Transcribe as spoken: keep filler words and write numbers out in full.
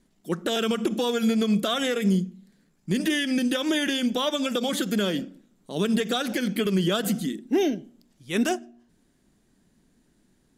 കൊട്ടാര മട്ടുപ്പാവിൽ നിന്നും താഴെ ഇറങ്ങി നിന്റെയും നിന്റെ അമ്മയുടെയും പാപങ്ങളുടെ മോക്ഷത്തിനായി അവന്റെ കാൽക്കൽ കിടന്ന് യാചിക്കുക. എന്ത്?